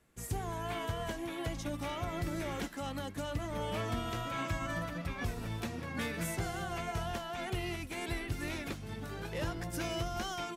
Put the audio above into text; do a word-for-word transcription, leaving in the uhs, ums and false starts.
Senle çok anıyor kana kana, bir sen iyi gelirdin yaktın